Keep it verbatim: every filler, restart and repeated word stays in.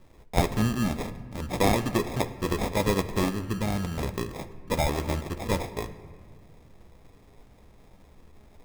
I couldn't read them, and tried to get touch to discover the fate of the diamond letters, but I was unsuccessful.